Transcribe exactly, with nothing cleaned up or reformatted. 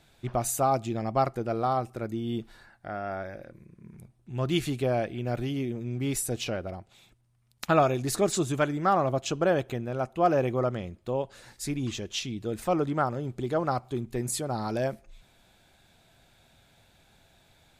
i passaggi da una parte e dall'altra, di eh, modifiche in arrivo, in vista, eccetera. Allora, il discorso sui falli di mano, la faccio breve, è che nell'attuale regolamento si dice, cito, il fallo di mano implica un atto intenzionale